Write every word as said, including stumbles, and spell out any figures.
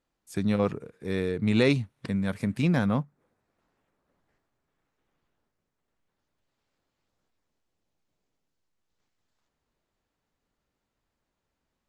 señor eh, Milei en Argentina, ¿no?